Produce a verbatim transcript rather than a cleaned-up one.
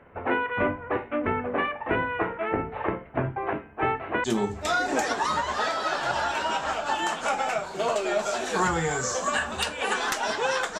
Do. It really is.